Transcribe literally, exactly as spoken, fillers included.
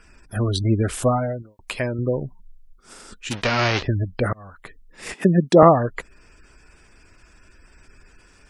There was neither fire nor candle. She died in the dark. In the dark.